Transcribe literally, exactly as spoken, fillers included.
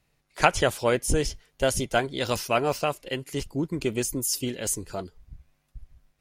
Katja freut sich, dass sie dank ihrer Schwangerschaft endlich guten Gewissens viel essen kann.